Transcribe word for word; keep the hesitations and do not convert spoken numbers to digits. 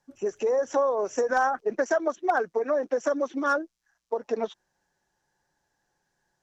Si es que eso se da, empezamos mal, pues no, empezamos mal porque nos